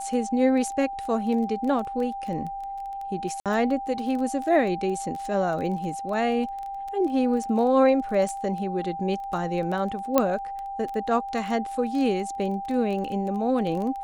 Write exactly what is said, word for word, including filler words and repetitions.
his new respect for him did not weaken. He decided that he was a very decent fellow in his way, and he was more impressed than he would admit by the amount of work that the doctor had for years been doing in the morning